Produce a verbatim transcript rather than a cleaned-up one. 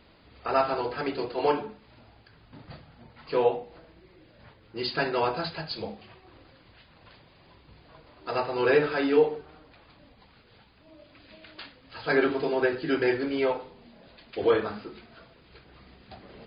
あなたの民と共に、今日西谷の私たちもあなたの礼拝を捧げることのできる恵みを覚えます。